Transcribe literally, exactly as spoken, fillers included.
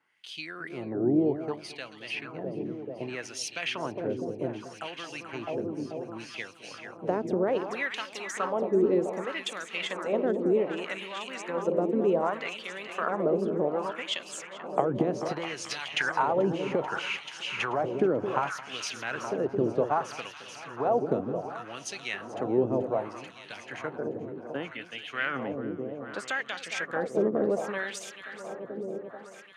here in rural Hillsdale, Michigan, and he has a special interest in elderly patients we care for. That's right. We are talking to someone who is committed to our patients and our community and who always goes above and beyond in caring for our most vulnerable patients. Our guest today is Doctor Ali Shukr, Director of Hospice Medicine at Hillsdale Hospital. Welcome once again to Rural Health Rising, Doctor Shukr. Thank you. Thanks for having me. To start, Doctor Shukr, some of our listeners